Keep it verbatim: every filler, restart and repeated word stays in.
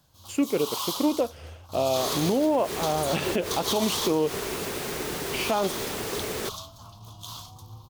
Супер, это все круто, но о том, что шанс